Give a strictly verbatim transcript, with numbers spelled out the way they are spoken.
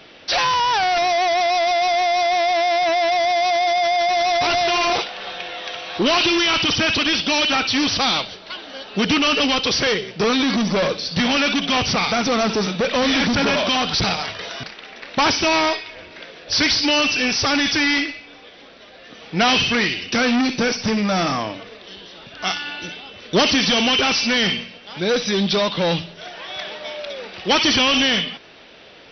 What do we have to say to this God that you serve? We do not know what to say. The only good God. The only good God, sir. That's what I have to say. The only the good God. God, sir. Pastor, six months insanity, now free. Can you test him now? Uh, what is your mother's name? Mercy Njoko. What is your own name?